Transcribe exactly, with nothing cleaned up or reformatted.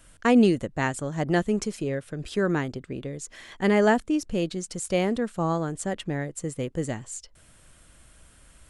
I knew that Basil had nothing to fear from pure-minded readers, and I left these pages to stand or fall on such merits as they possessed.